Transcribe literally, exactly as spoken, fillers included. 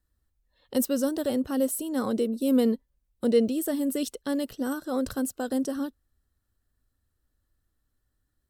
insbesondere in Palästina und im Jemen, und in dieser Hinsicht eine klare und transparente Haltung.